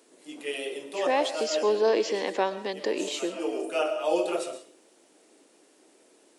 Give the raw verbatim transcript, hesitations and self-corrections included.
Trash disposal is an environmental issue.